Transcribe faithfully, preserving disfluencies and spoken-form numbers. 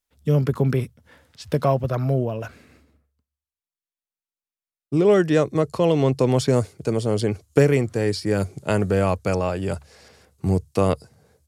jompikumpi sitten kaupata muualle. Lillard ja McCollum on tommosia, mitä mä sanoisin, perinteisiä N B A-pelaajia, mutta